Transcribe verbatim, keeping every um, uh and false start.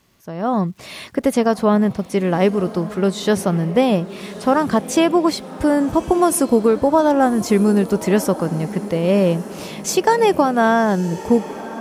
그때 제가 좋아하는 덕질을 라이브로 또 불러주셨었는데 저랑 같이 해보고 싶은 퍼포먼스 곡을 뽑아달라는 질문을 또 드렸었거든요. 그때 시간에 관한 곡